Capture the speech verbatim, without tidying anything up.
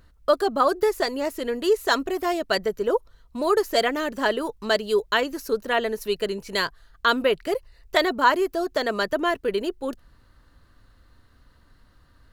ఒక బౌద్ధ సన్యాసి నుండి సంప్రదాయ పద్ధతిలో మూడు శరణార్థాలు మరియు ఐదు సూత్రాలను స్వీకరించిన అంబేడ్కర్ తన భార్యతో తన మతమార్పిడిని పూర్తి చేశారు.